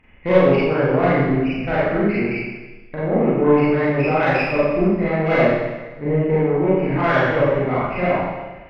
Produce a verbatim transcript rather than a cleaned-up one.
Hail was wearing riding boots and tight breeches, and one of the boys' granny's eyes felt blue and red, and if they were wilted higher Hail could not tell.